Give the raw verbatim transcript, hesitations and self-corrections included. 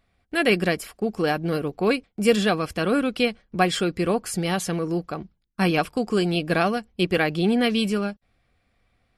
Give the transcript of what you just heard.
Надо играть в куклы одной рукой, держа во второй руке большой пирог с мясом и луком. А я в куклы не играла и пироги ненавидела.